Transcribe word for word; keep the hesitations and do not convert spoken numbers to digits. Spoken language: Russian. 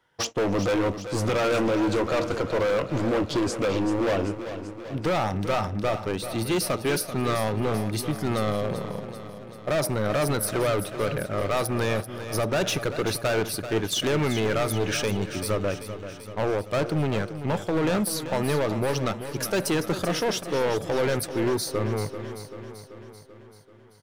что выдает здоровенная видеокарта, которая в мой кейс даже не влазит. Да, да, да, то есть и здесь, соответственно, ну, действительно разная, разная целевая аудитория, разные задачи, которые ставятся перед шлемами, и разные решения этих задач. А вот, поэтому нет. Но HoloLens вполне возможно. И, кстати, это хорошо, что HoloLens появился, ну,